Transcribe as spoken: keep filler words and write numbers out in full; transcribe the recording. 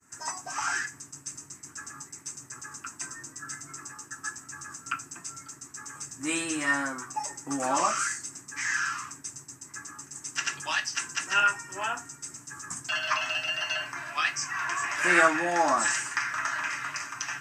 The, um, walls? What? Uh, what? What? The walls.